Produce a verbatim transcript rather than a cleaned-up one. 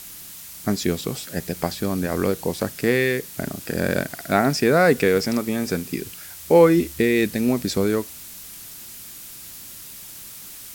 ansiosos, este espacio donde hablo de cosas que, bueno, que dan ansiedad y que a veces no tienen sentido. Hoy eh, tengo un episodio